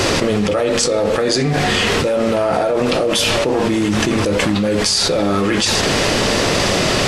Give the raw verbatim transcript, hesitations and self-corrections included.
I mean, right uh, pricing, then uh, I don't. I would probably think that we might uh, reach